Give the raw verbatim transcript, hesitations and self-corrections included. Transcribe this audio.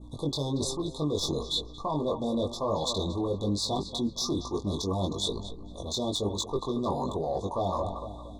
It contained three commissioners, prominent men of Charleston who had been sent to treat with Major Anderson, and his answer was quickly known to all the crowd.